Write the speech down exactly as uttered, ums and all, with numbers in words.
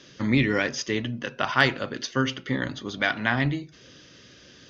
A meteorite stated that the height of its first appearance was about ninety